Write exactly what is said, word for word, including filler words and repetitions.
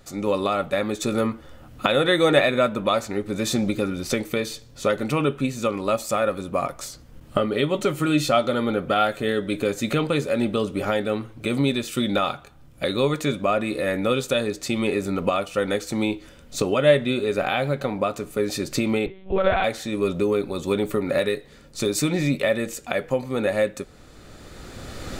and do a lot of damage to them. I know they're going to edit out the box and reposition because of the Stinkfish, so I control the pieces on the left side of his box. I'm able to freely shotgun him in the back here because he can't place any builds behind him, giving me this free knock. I go over to his body and notice that his teammate is in the box right next to me. So what I do is I act like I'm about to finish his teammate. What I actually was doing was waiting for him to edit. So as soon as he edits, I pump him in the head to